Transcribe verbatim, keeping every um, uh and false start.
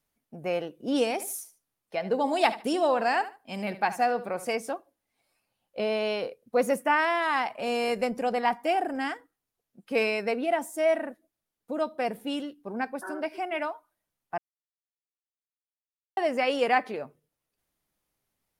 del I E S, que anduvo muy activo, ¿verdad?, en el pasado proceso, eh, pues está eh, dentro de la terna que debiera ser puro perfil por una cuestión de género. Desde ahí, Heraclio.